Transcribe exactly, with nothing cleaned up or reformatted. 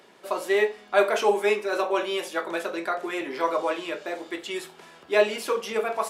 Fazer, aí o cachorro vem, traz a bolinha, você já começa a brincar com ele, joga a bolinha, pega o petisco, e ali seu dia vai passar